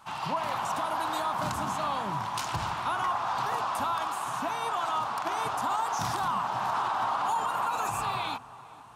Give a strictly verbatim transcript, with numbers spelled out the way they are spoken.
Graves got it in the offensive zone. And a big-time save on a big-time shot.